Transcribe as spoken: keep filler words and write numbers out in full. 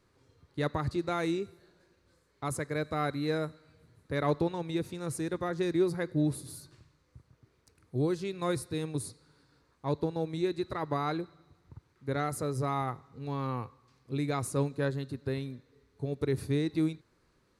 que a partir daí a Secretaria terá autonomia financeira para gerir os recursos. Hoje nós temos autonomia de trabalho, graças a uma ligação que a gente tem com o prefeito e o